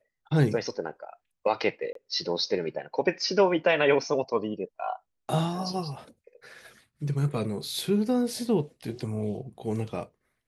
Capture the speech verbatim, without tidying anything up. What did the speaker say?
人にはい。沿ってなんか分けて指導してるみたいな、個別指導みたいな要素も取り入れた感じでしたああ、ね。でもやっぱあの、集団指導って言っても、こうなんか、